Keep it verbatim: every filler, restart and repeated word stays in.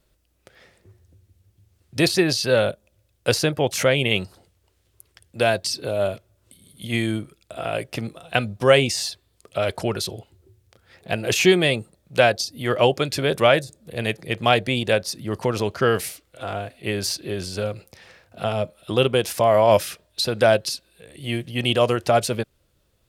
This is uh, a simple training that uh, you uh, can embrace uh, cortisol. And assuming that you're open to it, right? And it, it might be that your cortisol curve uh, is is um, uh, a little bit far off, so that you you need other types of